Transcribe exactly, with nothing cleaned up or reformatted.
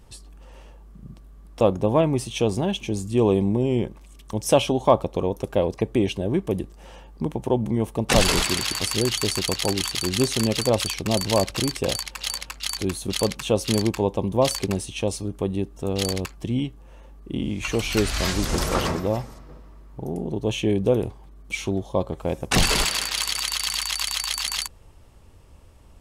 Так, давай мы сейчас, знаешь, что сделаем? Мы, вот вся шелуха, которая вот такая вот копеечная выпадет, мы попробуем ее в контракт выпилить и посмотреть, что с этого получится. То есть здесь у меня как раз еще на два открытия. То есть выпад... сейчас мне выпало там два скина, сейчас выпадет э, три и еще шесть там выпадет, да. О, тут вообще, видали, шелуха какая-то.